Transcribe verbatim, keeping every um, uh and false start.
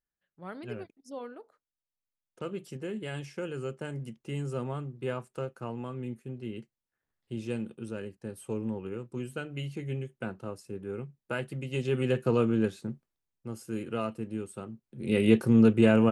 Var mıydı böyle Evet. bir zorluk? Tabii ki de yani şöyle zaten gittiğin zaman bir hafta kalman mümkün değil. Hijyen özellikle sorun oluyor. Bu yüzden bir iki günlük ben tavsiye ediyorum. Belki bir gece bile kalabilirsin. Nasıl rahat ediyorsan. Ya yakınında bir yer